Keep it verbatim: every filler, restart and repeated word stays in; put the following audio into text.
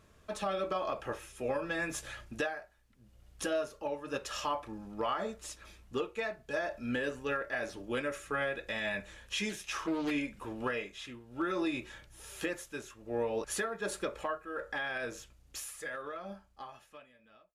I'm talking about a performance that does over the top right. Look at Bette Midler as Winifred, and she's truly great. She really fits this world. Sarah Jessica Parker as Sarah, uh, funny enough.